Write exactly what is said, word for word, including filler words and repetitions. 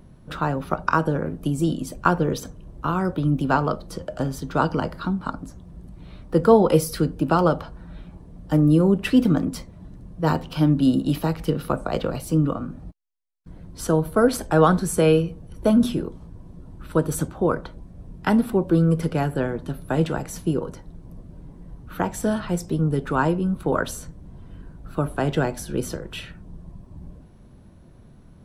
trial for other disease. Others are being developed as drug-like compounds. The goal is to develop a new treatment that can be effective for Fragile syndrome. So first, I want to say thank you for the support and for bringing together the Fragile X field. FRAXA has been the driving force for Fragile X research.